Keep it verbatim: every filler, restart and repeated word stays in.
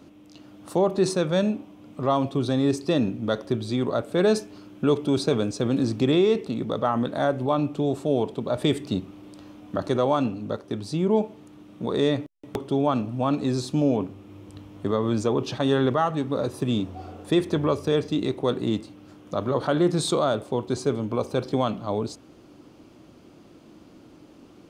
forty-seven round to the nearest ten بكتب zero at first log to seven. seven is great يبقى بعمل add one to four تبقى fifty. بعد كده one بكتب zero وايه log to one. one is small يبقى ما بنزودش حاجة اللي بعده يبقى three. fifty plus thirty equal eighty. طب لو حليت السؤال forty-seven plus thirty-one أو